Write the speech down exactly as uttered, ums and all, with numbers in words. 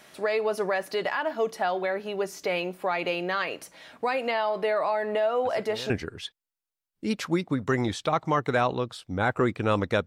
Ray was arrested at a hotel where he was staying Friday night. Right now, there are no additional managers. Each week, we bring you stock market outlooks, macroeconomic updates,